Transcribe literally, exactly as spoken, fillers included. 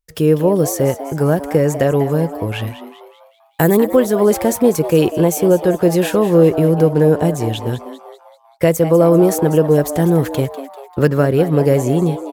Короткие волосы, гладкая здоровая кожа. Она не пользовалась косметикой, носила только дешевую и удобную одежду. Катя была уместна в любой обстановке. Во дворе, в магазине,